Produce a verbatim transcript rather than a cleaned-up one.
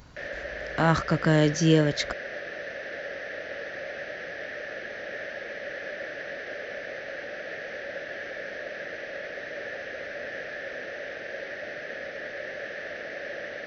Ах, какая девочка.